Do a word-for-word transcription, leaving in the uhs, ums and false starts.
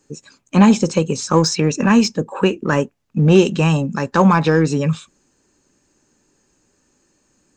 And I used to take it so serious. And I used to quit like mid-game, like throw my jersey and